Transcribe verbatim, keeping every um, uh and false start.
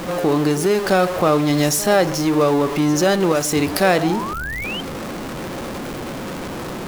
Kuongezeka kwa unyanyasaji wa wapinzani wa serikali